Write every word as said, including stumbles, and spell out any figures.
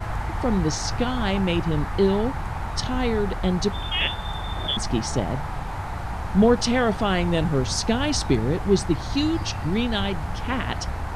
from the sky made him ill, tired, and depressed, he said. More terrifying than her sky spirit was the huge green-eyed cat